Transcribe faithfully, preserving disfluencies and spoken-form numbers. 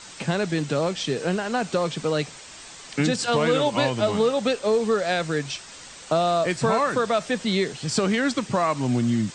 kind of been dog shit. Or not, not dog shit, but like in just a little bit, a money. little bit over average uh, it's for, hard. for about fifty years. So here's the problem when you